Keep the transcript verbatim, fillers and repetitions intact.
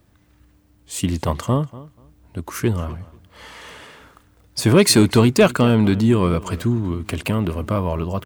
s'il est en train de coucher dans la rue. C'est vrai que c'est autoritaire quand même de dire, euh, après tout, euh, quelqu'un ne devrait pas avoir le droit de